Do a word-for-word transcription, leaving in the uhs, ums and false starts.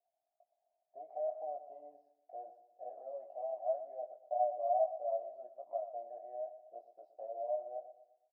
Be careful with these because it really can hurt you if it flies off, so I usually put my finger here just to stabilize it.